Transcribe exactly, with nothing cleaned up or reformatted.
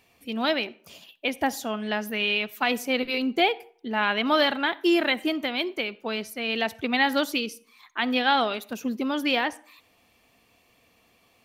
diecinueve. Estas son las de Pfizer-BioNTech, la de Moderna y recientemente, pues eh, las primeras dosis han llegado estos últimos días